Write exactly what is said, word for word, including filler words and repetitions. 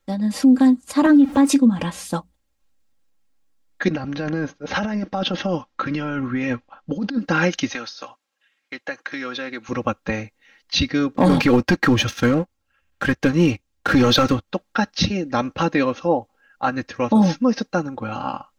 나는 순간 사랑에 빠지고 말았어. 그 남자는 사랑에 빠져서 그녀를 위해 뭐든 다 할 기세였어. 일단 그 여자에게 물어봤대. 지금 여기 어, 어떻게 오셨어요? 그랬더니 그 여자도 똑같이 난파되어서 안에 들어와서 어, 숨어 있었다는 거야.